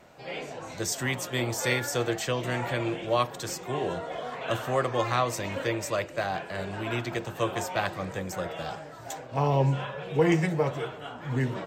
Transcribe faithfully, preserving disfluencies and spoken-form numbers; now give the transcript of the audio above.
the streets being safe so their children can walk to school, affordable housing, things like that. And we need to get the focus back on things like that. Um, what do you think about the, we've